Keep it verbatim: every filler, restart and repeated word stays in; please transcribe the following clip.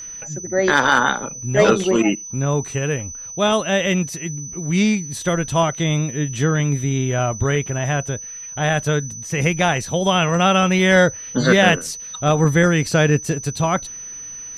So the great, ah, no, sweet. No kidding. Well, and we started talking during the uh, break, and I had to, I had to say, "Hey guys, hold on, we're not on the air yet. uh, we're very excited to, to talk."